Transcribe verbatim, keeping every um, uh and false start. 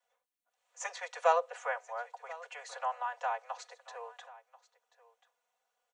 Since we've developed the framework, we've produced an online diagnostic tool to